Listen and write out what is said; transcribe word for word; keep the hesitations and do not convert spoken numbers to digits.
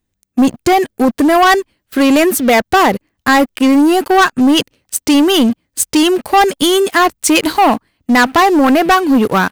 ᱢᱤᱫᱴᱟᱝ ᱩᱛᱱᱟᱹᱣᱟᱱ ᱯᱷᱨᱤᱞᱮᱱᱥ ᱵᱮᱯᱟᱨ ᱟᱨ ᱠᱤᱨᱤᱧᱤᱭᱟᱹ ᱠᱚᱣᱟᱜ ᱢᱤᱫ ᱥᱴᱤᱢᱤᱝ ᱴᱤᱢ ᱠᱷᱚᱱ ᱤᱧ ᱟᱨ ᱪᱮᱫ ᱦᱚᱸ ᱱᱟᱯᱟᱭ ᱢᱚᱱᱮ ᱵᱟᱝ ᱦᱩᱭᱩᱜᱼᱟ ᱾